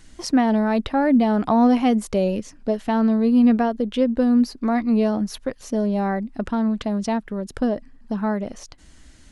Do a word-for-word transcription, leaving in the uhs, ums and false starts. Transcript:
In this manner I tarred down all the headstays, but found the rigging about the jib booms, martingale, and spritsail yard, upon which I was afterwards put, the hardest.